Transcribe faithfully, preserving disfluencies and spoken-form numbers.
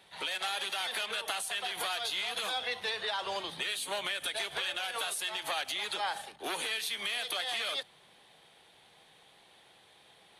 Plenário da Câmara está sendo invadido. Neste momento aqui o plenário está sendo invadido. O regimento aqui, ó.